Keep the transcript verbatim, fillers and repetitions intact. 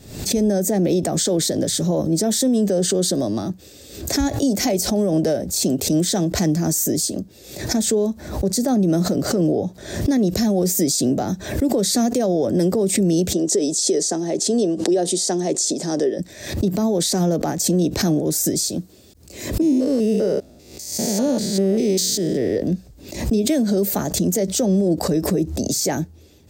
天呢，在美丽岛受审的时候，你知道施明德说什么吗？他意态从容的请庭上判他死刑。他说，我知道你们很恨我，那你判我死刑吧，如果杀掉我能够去弥平这一切伤害，请你们不要去伤害其他的人，你把我杀了吧，请你判我死刑。嗯，是人，你任何法庭在众目睽睽底下